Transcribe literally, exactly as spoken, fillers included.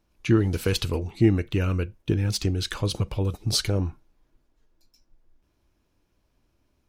During the festival, Hugh MacDiarmid denounced him as cosmopolitan scum.